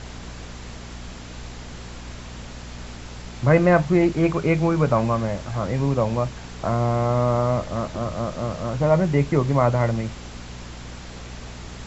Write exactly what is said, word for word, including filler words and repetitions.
भाई मैं आपको एक एक, एक मूवी बताऊंगा मैं, हाँ एक मूवी बताऊंगा। आ, आ, आ, आ, आ, आ, शायद आपने देखी होगी, माधाड़ में।